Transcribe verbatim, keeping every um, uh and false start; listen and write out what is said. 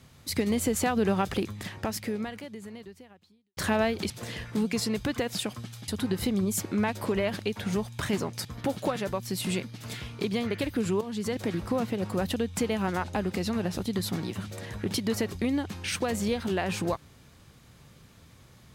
plus que nécessaire de le rappeler. Parce que malgré des années de thérapie, de travail, vous vous questionnez peut-être sur, surtout de féminisme, ma colère est toujours présente. Pourquoi j'aborde ce sujet ? Eh bien, il y a quelques jours, Gisèle Pelicot a fait la couverture de Télérama à l'occasion de la sortie de son livre. Le titre de cette une, « Choisir la joie ».